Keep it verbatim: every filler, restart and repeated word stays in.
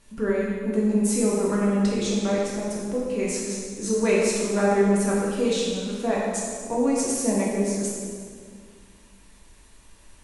Brood, and then conceal the ornamentation by expensive bookcases, is a waste or rather misapplication of effects, always a sin against the